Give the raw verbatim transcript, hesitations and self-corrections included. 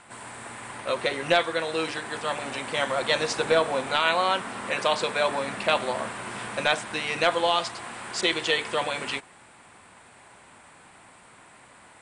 Okay, you're never going to lose your, your thermal imaging camera. Again, this is available in nylon, and it's also available in Kevlar. And that's the never lost Savage eight thermal imaging.